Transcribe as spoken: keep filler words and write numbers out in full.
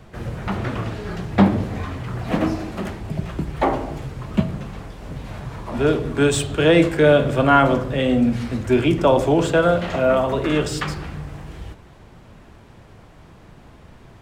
We bespreken vanavond een drietal voorstellen. Uh, allereerst